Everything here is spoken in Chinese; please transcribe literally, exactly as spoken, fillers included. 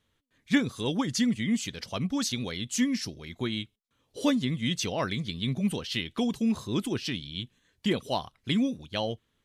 任何未经允许的传播行为均属违规。欢迎与九二零影音工作室沟通合作事宜，电话零五五幺